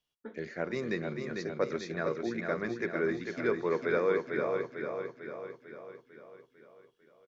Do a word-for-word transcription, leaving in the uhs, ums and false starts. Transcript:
El jardín de niños es patrocinado públicamente pero dirigido por operadores privados.